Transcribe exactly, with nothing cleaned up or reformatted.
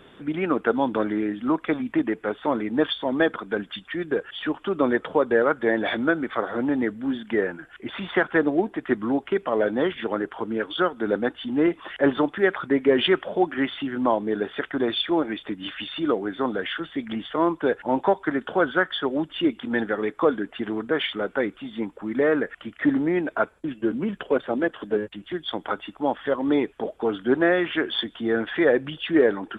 notamment dans les localités dépassant les neuf cents mètres d'altitude, surtout dans les trois daïras de El Hammam et Farhanen et Bouzgane. Et si certaines routes étaient bloquées par la neige durant les premières heures de la matinée, elles ont pu être dégagées progressivement, mais la circulation est restée difficile en raison de la chaussée glissante, encore que les trois axes routiers qui mènent vers l'école de Tirourda, Shlata et Tizincouilel, qui culminent à plus de mille trois cents mètres d'altitude, sont pratiquement fermés pour cause de neige, ce qui est un fait habituel en tout